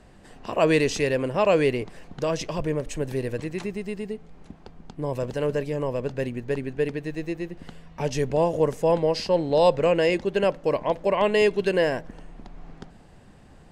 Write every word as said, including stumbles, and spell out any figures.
هەڕە وێرێ شێرێ من هەڕە وێرێ داژی ئا بێمە بچمە دوێرێ دی دی دی دی دی ناوە بتەنەوە دەرگی ناوە بت بەری بێت بەری بێت بەری بێت دی دی دی عجێبا غورفا ماشەڵڵا برا نەیەکودنە قورعان قورعان نەیەکودنە